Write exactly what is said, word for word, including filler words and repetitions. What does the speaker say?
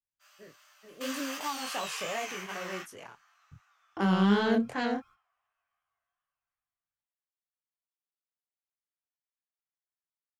嗯，你已经忘了小谁来顶他的位置呀？啊，他